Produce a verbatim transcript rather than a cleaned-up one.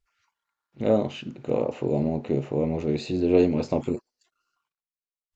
Ah non, je suis d'accord, faut vraiment que, faut vraiment que je réussisse. Déjà, il me reste un peu.